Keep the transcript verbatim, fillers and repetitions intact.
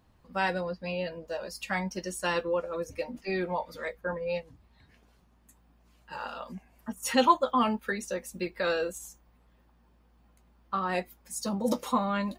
vibing with me, and I was trying to decide what I was going to do and what was right for me. And um, I settled on Pre six because I've stumbled upon